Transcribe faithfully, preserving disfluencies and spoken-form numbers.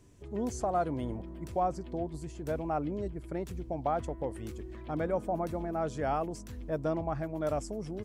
Um salário mínimo, e quase todos estiveram na linha de frente de combate ao Covid. A melhor forma de homenageá-los é dando uma remuneração justa